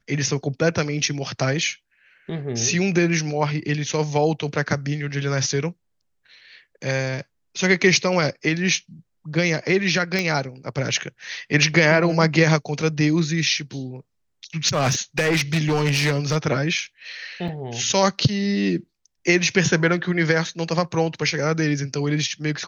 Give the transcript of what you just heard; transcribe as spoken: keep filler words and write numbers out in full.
eles são completamente imortais. Uhum. Se um deles morre, eles só voltam pra cabine onde eles nasceram. É, só que a questão é, eles, ganha, eles já ganharam na prática. Eles ganharam uhum. uma guerra contra deuses, tipo, sei lá, dez bilhões de anos atrás. Uhum. Só que eles perceberam que o universo não estava pronto pra chegar deles, então eles meio que